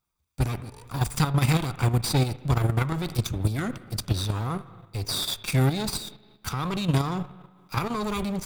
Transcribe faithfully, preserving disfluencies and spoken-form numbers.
But I, off the top of my head, I, I would say what I remember of it, it's weird, it's bizarre, it's curious. Comedy, no. I don't know that I'd even